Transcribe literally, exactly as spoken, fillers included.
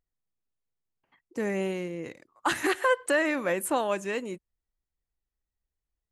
对，对，没错，我觉得你